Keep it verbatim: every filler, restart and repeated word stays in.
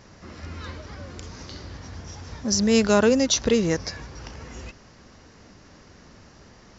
змей горыныч привет